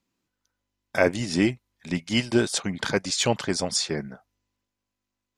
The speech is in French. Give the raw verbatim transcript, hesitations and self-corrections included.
À Visé, les guildes sont une tradition très ancienne.